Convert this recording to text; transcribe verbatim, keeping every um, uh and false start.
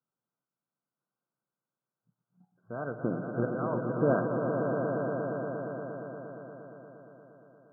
Sério, sim. Legal, o que é?